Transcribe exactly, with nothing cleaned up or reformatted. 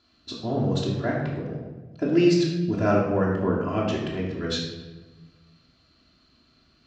It's almost impracticable, at least without a more important object to make the risk.